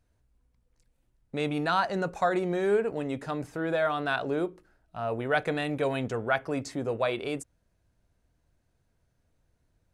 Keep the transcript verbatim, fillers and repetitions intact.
Maybe not in the party mood when you come through there on that loop. Uh, we recommend going directly to the white eight.